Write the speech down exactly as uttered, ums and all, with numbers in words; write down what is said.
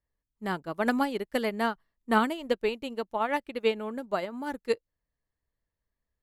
நான் கவனமா இருக்கலன்னா நானே இந்த பெயிண்டிங்க பாழாக்கிடுவேனோன்னு பயமா இருக்கு.